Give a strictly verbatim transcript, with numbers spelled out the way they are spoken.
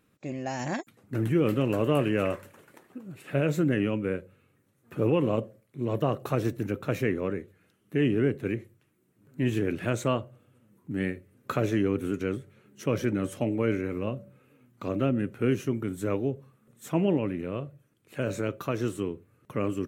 对啦。能就按照老大里啊，还是那样呗。陪我老老大开始在这开始摇的，这有点对的。你这还啥没开始摇的这，确实能闯过人了。刚才没陪兄跟这个，参谋老里啊，还是开始做，可能做